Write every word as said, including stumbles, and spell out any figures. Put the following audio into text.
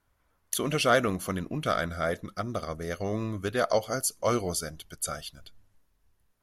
Zur Unterscheidung von den Untereinheiten anderer Währungen wird er auch als Eurocent bezeichnet.